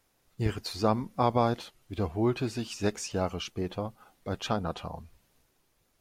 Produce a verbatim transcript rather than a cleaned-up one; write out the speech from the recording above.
Ihre Zusammenarbeit wiederholte sich sechs Jahre später bei Chinatown.